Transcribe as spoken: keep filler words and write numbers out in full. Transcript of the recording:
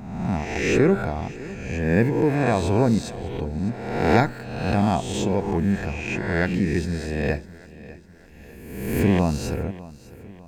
široká nevypovídá zhruba nic o tom, jak daná osoba podniká, o jaký biznis jde. Freelancer